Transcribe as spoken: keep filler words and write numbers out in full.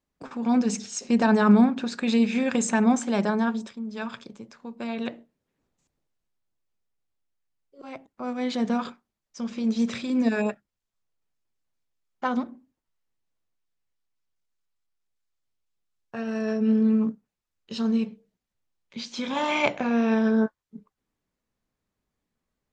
Au courant de ce qui se fait dernièrement. Tout ce que j'ai vu récemment, c'est la dernière vitrine Dior qui était trop belle. Ouais, ouais, ouais, j'adore. Ils ont fait une vitrine. euh, Pardon? Euh, J'en ai, je dirais, euh,